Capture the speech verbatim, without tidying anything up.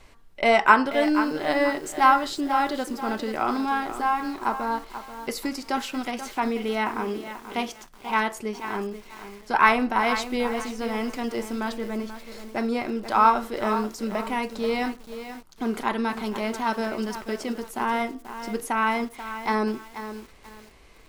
äh, anderen äh, slawischen Leute, das muss man natürlich auch nochmal sagen, aber es fühlt sich doch schon recht familiär an, recht herzlich an. So ein Beispiel, was ich so nennen könnte, ist zum Beispiel, wenn ich bei mir im Dorf ähm, zum Bäcker gehe und gerade mal kein Geld habe, um das Brötchen bezahlen, zu bezahlen, ähm,